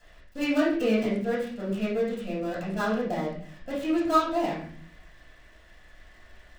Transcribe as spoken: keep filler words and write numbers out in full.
We went in and searched from chamber to chamber and found her bed, but she was not there.